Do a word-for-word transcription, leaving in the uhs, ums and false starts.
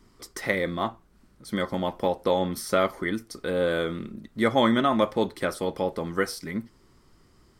tema som jag kommer att prata om särskilt. Jag har ju min andra podcast för att prata om wrestling.